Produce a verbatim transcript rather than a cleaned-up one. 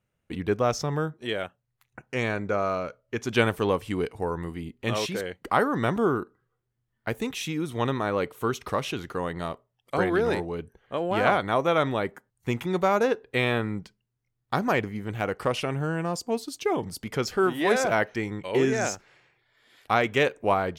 What You Did Last Summer. Yeah. And uh, it's a Jennifer Love Hewitt horror movie. And okay. she's, I remember, I think she was one of my like first crushes growing up. Brandy oh, really? Norwood. Oh, wow. Yeah, now that I'm like thinking about it, and I might have even had a crush on her in Osmosis Jones because her yeah. voice acting oh, is, yeah. I get why